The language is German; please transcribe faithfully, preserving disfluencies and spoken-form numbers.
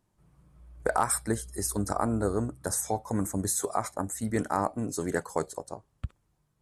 Beachtlich ist unter anderem das Vorkommen von bis zu acht Amphibienarten sowie der Kreuzotter.